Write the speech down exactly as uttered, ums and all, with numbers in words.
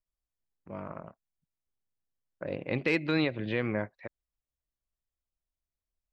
ما إيه. انت ايه الدنيا في الجيم يعني؟